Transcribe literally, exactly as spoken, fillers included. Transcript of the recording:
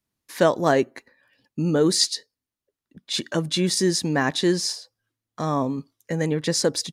felt like most of Juice's matches, um, and then you're just substituting